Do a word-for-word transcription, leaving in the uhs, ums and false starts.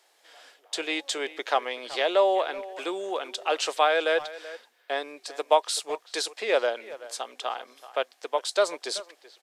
to lead to it becoming yellow and blue and ultraviolet, and the box would disappear then at some time. But the box doesn't disappear.